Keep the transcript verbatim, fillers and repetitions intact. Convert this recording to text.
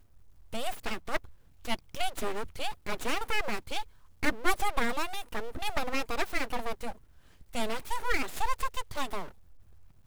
તે સ્ટાર્ટઅપ કેટલી ઝડપથી અજાણતામાંથી અબજો ડોલરની કંપની બનવા તરફ આગળ વધ્યું તેનાથી હું આશ્ચર્યચકિત થઈ ગયો.